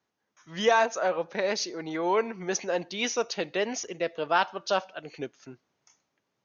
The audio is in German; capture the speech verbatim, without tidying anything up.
Wir als Europäische Union müssen an dieser Tendenz in der Privatwirtschaft anknüpfen.